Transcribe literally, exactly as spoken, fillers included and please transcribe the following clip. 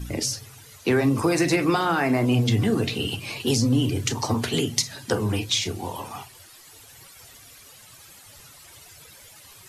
Your inquisitive mind and ingenuity is needed to complete the ritual.